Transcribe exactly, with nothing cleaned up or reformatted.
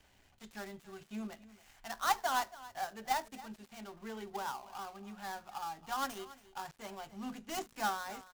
to turn into a human. And I thought uh, that that sequence was handled really well. Uh, when you have uh, Donnie uh, saying, like, look at this, guys,